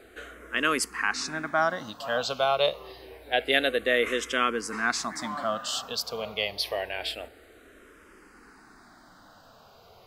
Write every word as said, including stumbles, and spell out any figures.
I know he's passionate about it. He cares about it. At the end of the day, his job as the national team coach is to win games for our national team.